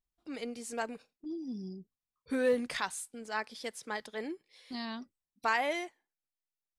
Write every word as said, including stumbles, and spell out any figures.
in diesem Hm. Höhlenkasten, sag ich jetzt mal, drin, Ja. weil